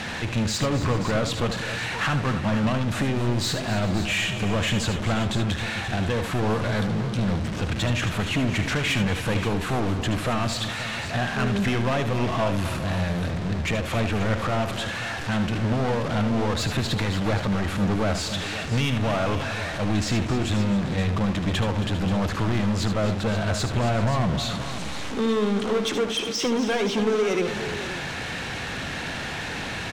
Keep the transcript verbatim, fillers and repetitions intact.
making slow progress, but hampered by minefields uh, which the Russians have planted, and therefore um, you know, the potential for huge attrition if they go forward too fast, uh, and the arrival of uh, jet fighter aircraft and more and more sophisticated weaponry from the West. Meanwhile, uh, we see Putin uh, going to be talking to the North Koreans about uh, a supply of arms. Mm, which, which seems very humiliating.